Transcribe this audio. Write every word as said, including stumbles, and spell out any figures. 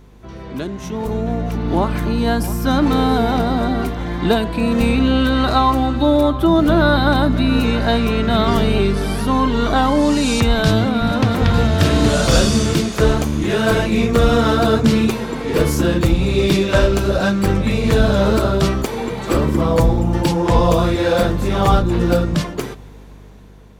ننشر وحي السماء لكن الأرض تنادي أين عز الأولياء. أنت يا إمامي يا سليل الأنبياء ترفع الرايات عدلا